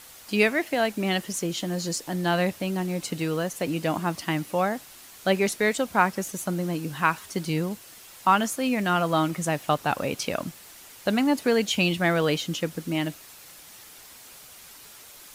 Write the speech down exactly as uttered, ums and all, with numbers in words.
Do you ever feel like manifestation is just another thing on your to-do list that you don't have time for? Like your spiritual practice is something that you have to do? Honestly, you're not alone because I felt that way too. Something that's really changed my relationship with manifestation